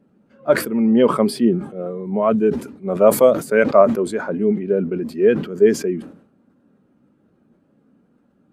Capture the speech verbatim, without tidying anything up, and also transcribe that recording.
أكثر من مئة وخمسين معدة نظافة سيقع توزيعها اليوم إلى البلديات، وذلك